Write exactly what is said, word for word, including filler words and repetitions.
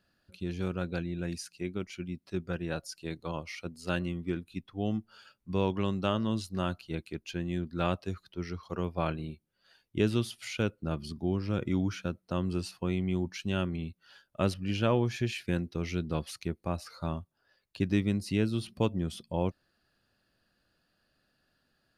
Jeziora Galilejskiego, czyli Tyberiackiego. Szedł za nim wielki tłum, bo oglądano znaki, jakie czynił dla tych, którzy chorowali. Jezus wszedł na wzgórze i usiadł tam ze swoimi uczniami, a zbliżało się święto żydowskie Pascha. Kiedy więc Jezus podniósł oczy,